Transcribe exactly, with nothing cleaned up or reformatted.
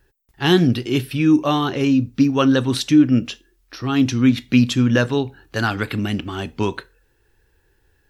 And if you are a B one level student trying to reach B two level, then I recommend my book.